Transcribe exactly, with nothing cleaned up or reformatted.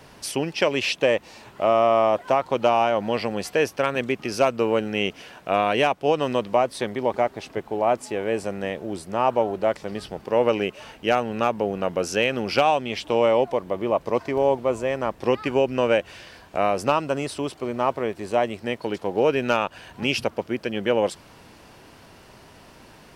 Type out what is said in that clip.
sunčalište, uh, tako da evo, možemo i s te strane biti zadovoljni. Uh, ja ponovno odbacujem bilo kakve špekulacije vezane uz nabavu, dakle mi smo proveli javnu nabavu na bazenu. Žao mi je što je oporba bila protiv ovog bazena, protiv obnove. Uh, znam da nisu uspjeli napraviti zadnjih nekoliko godina ništa po pitanju Bjelovarskog